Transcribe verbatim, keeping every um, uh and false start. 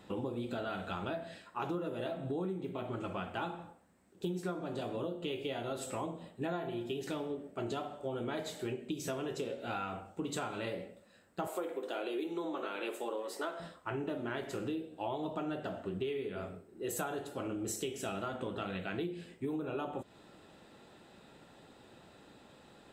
ரொம்ப வீக்காக தான் இருக்காங்க. அதோட வேற போலிங் டிபார்ட்மெண்ட்டில் பார்த்தா கிங்ஸ் லெவன் பஞ்சாப் வரும், கேகேஆர் தான் ஸ்ட்ராங். என்னடா நீ கிங்ஸ் லெவன் பஞ்சாப் போன match twenty seven பிடிச்சாங்களே, tough fight கொடுத்தாங்களே, வின்னும் பண்ணாங்களே four ஓவர்ஸ்னால் அந்த மேட்ச் வந்து அவங்க பண்ண தப்பு, டேவி எஸ்ஆர்ஹெச் பண்ண மிஸ்டேக்ஸால் தான் தோத்தாங்களே காண்டி இவங்க நல்லா